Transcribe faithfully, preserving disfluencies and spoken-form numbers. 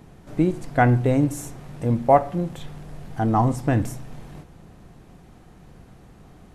speech contains important announcements